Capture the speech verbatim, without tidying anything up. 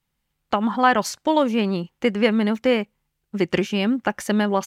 tomhle rozpoložení ty dvě minuty vydržím, tak se mi vlastně